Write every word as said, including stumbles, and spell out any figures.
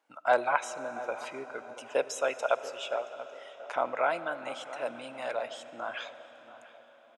erlassenen Verfügung die Webseite abzuschalten, kam Reimann nicht der Menge recht nach.